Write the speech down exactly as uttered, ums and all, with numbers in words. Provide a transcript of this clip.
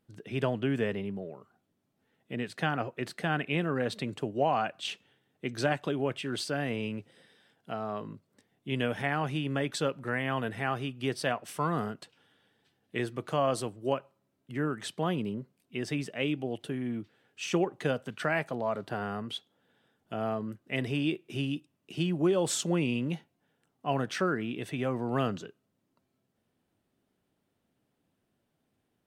he don't do that anymore. And it's kind of it's kind of interesting to watch exactly what you're saying. Um, you know, how he makes up ground and how he gets out front is because of what you're explaining, is he's able to shortcut the track a lot of times. Um, and he he he will swing on a tree if he overruns it.